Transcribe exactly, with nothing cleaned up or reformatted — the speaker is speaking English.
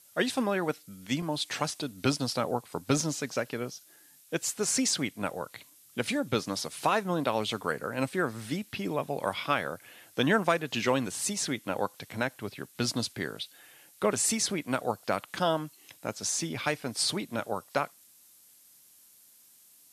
Are you familiar with the most trusted business network for business executives? It's the C-Suite Network. If you're a business of five million dollars or greater, and if you're a V P level or higher, then you're invited to join the C-Suite Network to connect with your business peers. Go to c suite network dot com. That's a C-suite network dot com.